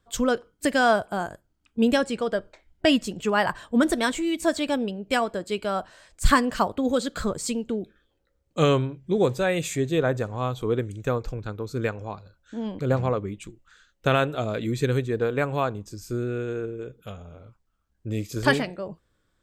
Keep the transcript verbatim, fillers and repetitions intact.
除了这个呃民调机构的背景之外啦，我们怎么样去预测这个民调的这个参考度或是可信度？嗯，如果在学界来讲的话，所谓的民调通常都是量化的，嗯，跟量化的为主。当然，呃，有一些人会觉得量化你只是呃，你只是 touch and go，